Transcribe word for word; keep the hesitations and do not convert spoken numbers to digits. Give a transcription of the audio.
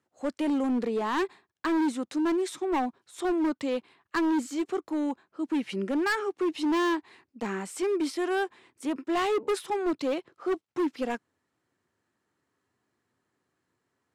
Hotel लन्ड्रिया आंनि जथुमानि समाव सम मथे आंनि जिफोरखौ होफैफिनगोन ना होफैफिना दासिम बिसोरो जेब्लायबो सम मथे होफैफेराखै।